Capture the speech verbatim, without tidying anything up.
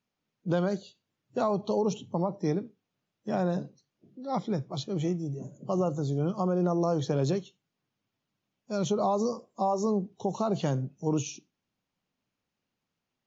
demek yahut da oruç tutmamak diyelim. Yani gaflet, başka bir şey değil yani. Pazartesi günü amelin Allah'a yükselecek. Yani şöyle ağzın, ağzın kokarken oruç